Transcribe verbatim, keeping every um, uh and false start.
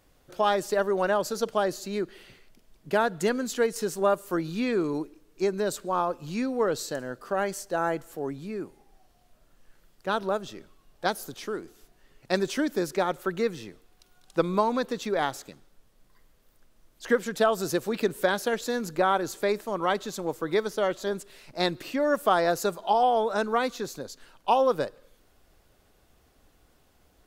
applies to everyone else. This applies to you. God demonstrates his love for you in this: while you were a sinner, Christ died for you. God loves you. That's the truth. And the truth is, God forgives you the moment that you ask him. Scripture tells us if we confess our sins, God is faithful and righteous and will forgive us our sins and purify us of all unrighteousness. All of it.